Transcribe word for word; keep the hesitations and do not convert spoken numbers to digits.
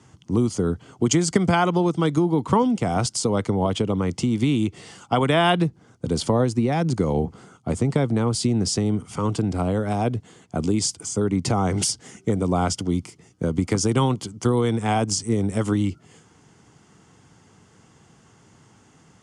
Luther, which is compatible with my Google Chromecast, so I can watch it on my T V. I would add that as far as the ads go, I think I've now seen the same Fountain Tire ad at least thirty times in the last week uh, because they don't throw in ads in every